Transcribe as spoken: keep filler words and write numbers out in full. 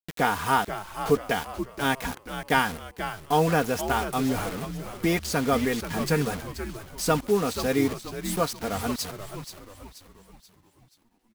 का हात, खुट्टा, आँखा, कान, औँला जस्ता अङ्गहरू पेटसँग मेल खान्छन् भने सम्पूर्ण शरीर स्वस्थ रहन्छ।